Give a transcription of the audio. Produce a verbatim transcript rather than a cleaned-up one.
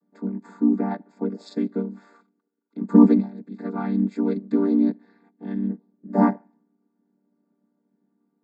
to improve at for the sake of improving at it, because I enjoy doing it, and that